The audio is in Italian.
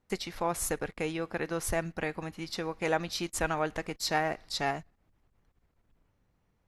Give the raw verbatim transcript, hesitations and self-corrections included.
se ci fosse, perché io credo sempre, come ti dicevo, che l'amicizia una volta che c'è, c'è.